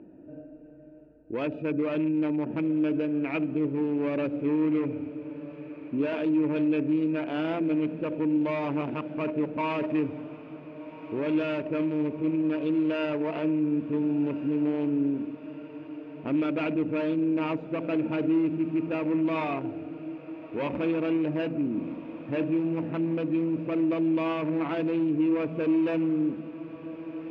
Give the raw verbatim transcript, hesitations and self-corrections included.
وأشهد أن محمدًا عبده ورسوله. يا أيها الذين آمنوا اتقوا الله حق تقاته ولا تموتن إلا وأنتم مسلمون. أما بعد، فإن أصدق الحديث كتاب الله، وخير الهدي هدي محمد صلى الله عليه وسلم،